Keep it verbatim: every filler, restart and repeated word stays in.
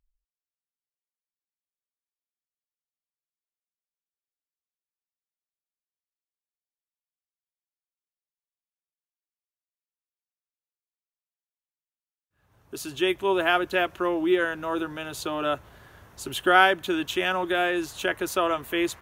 This is Jake Bull, the Habitat Pro. We are in northern Minnesota. Subscribe to the channel, guys. Check us out on Facebook.